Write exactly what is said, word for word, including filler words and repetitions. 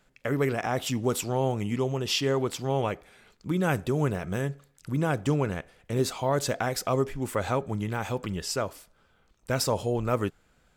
everybody to ask you what's wrong and you don't want to share what's wrong. Like, we not doing that, man. We not doing that. And it's hard to ask other people for help when you're not helping yourself. That's a whole nother.